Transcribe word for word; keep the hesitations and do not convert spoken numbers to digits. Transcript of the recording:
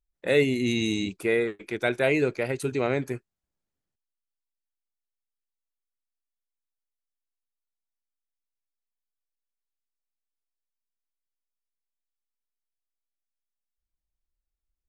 Hey, ¿y qué, qué tal te ha ido? ¿Qué has hecho últimamente?